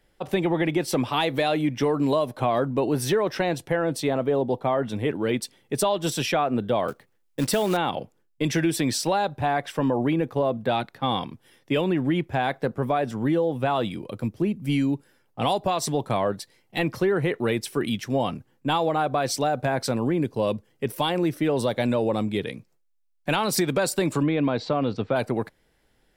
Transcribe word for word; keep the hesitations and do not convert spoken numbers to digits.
I'm thinking we're going to get some high-value Jordan Love card, but with zero transparency on available cards and hit rates, it's all just a shot in the dark. Until now, introducing Slab Packs from arena club dot com, the only repack that provides real value, a complete view on all possible cards, and clear hit rates for each one. Now when I buy Slab Packs on Arena Club, it finally feels like I know what I'm getting. And honestly, the best thing for me and my son is the fact that we're